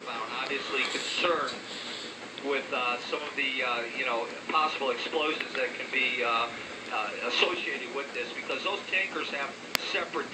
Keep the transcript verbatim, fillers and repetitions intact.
Obviously concerned with uh, some of the uh, you know possible explosions that can be uh, uh, associated with this, because those tankers have separate